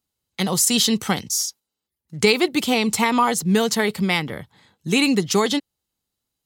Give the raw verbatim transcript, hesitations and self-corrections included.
an Ossetian prince. David became Tamar's military commander, leading the Georgian